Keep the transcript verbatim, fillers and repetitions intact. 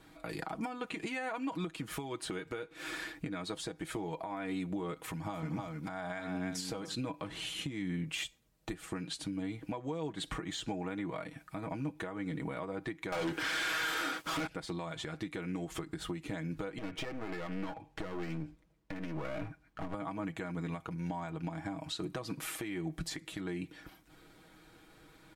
I'm not looking. Yeah, I'm not looking forward to it. But you know, as I've said before, I work from home, home, and, and so it's not a huge difference to me. My world is pretty small anyway. I'm not going anywhere. Although I did go. That's a lie. Actually, I did go to Norfolk this weekend. But you know, generally, I'm not going anywhere. I'm only going within like a mile of my house, so it doesn't feel particularly